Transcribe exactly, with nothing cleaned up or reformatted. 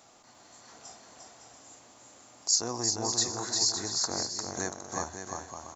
целый мультик свинка пеппа